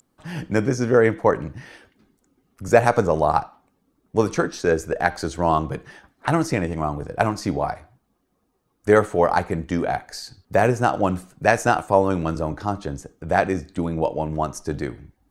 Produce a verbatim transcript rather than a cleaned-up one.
Now, this is very important because that happens a lot. Well, the church says that X is wrong, but I don't see anything wrong with it. I don't see Y. Therefore, I can do X. That is not one, that's not following one's own conscience. That is doing what one wants to do.